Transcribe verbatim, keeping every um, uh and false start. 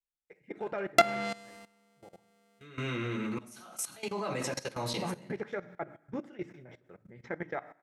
へこたれてる。うんうんうん。最後がめちゃくちゃ楽しいですね。めちゃくちゃ、あの物理好きな人はめちゃめちゃ